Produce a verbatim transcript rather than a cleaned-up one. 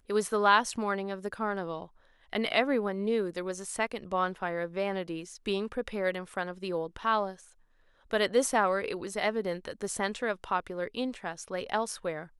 It was the last morning of the carnival, and everyone knew there was a second bonfire of vanities being prepared in front of the old palace. But at this hour it was evident that the center of popular interest lay elsewhere.